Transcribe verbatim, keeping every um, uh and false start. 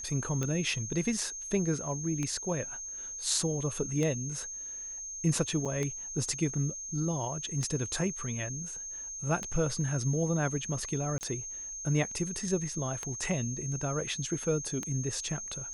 in combination. But if his fingers are really square, sawed off at the ends in such a way as to give them large instead of tapering ends, that person has more than average muscularity, and the activities of his life will tend in the directions referred to in this chapter.